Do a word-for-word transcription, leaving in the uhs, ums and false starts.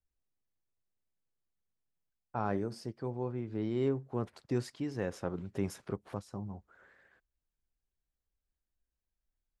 Ah, eu sei que eu vou viver o quanto Deus quiser, sabe? Não tem essa preocupação, não.